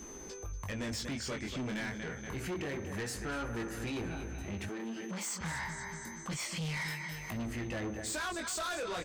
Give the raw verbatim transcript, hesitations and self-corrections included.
and then speaks like a human actor. If you type whisper with fear, it will whisper with fear. And if you type sound excited like